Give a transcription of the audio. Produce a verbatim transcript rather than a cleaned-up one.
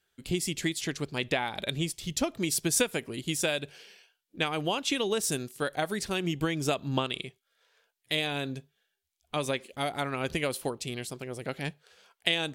Casey Treats Church with my dad, and he's he took me specifically. He said, now I want you to listen for every time he brings up money. And I was like, I, I don't know, I think I was fourteen or something. I was like, okay. And